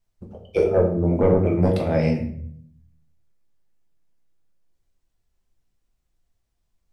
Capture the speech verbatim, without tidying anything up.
تقرب لمجرد المتعة يعني.